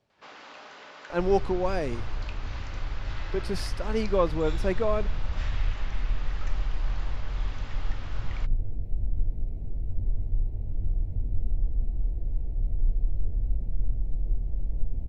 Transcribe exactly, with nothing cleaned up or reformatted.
and walk away. But to study God's word and say, God,